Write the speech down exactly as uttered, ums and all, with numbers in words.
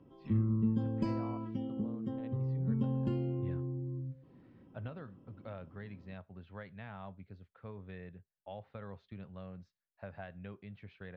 to, to pay off the loan any sooner than that. Yeah. Another uh, great example is right now, because of COVID, all federal student loans have had no interest rate